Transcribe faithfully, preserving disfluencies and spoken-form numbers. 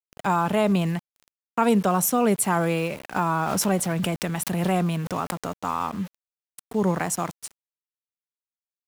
uh, Remin ravintola Solitary, uh, Solitaryn keittiömestari Remin tuolta tota, Kuru Resort